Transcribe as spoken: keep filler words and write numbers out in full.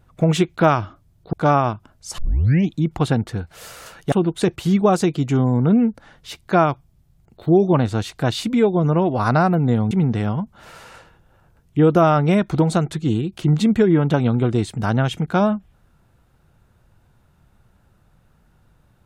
공시가, 국가 이 퍼센트, 소득세 비과세 기준은 시가 구억 원에서 시가 십이억 원으로 완화하는 내용인데요. 여당의 부동산 특위 김진표 위원장 연결돼 있습니다. 안녕하십니까?